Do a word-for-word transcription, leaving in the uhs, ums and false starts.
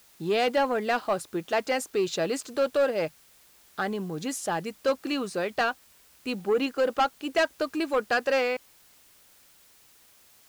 येद्या व्हडल्या हॉस्पिटलाचे स्पेशलिस्ट दोतोर हे, आनी म्हजी सादी तकली उसळटा ती बरी करपाक कित्याक तकली फोडटात रे?